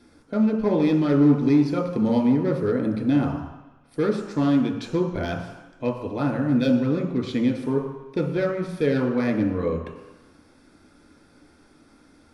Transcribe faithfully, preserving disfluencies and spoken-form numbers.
From Napoleon, my route leads up the Maumee River and canal, first trying the towpath of the latter and then relinquishing it for the very fair wagon road.